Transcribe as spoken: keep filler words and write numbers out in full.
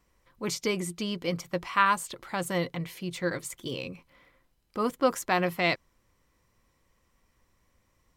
which digs deep into the past, present, and future of skiing. Both books benefit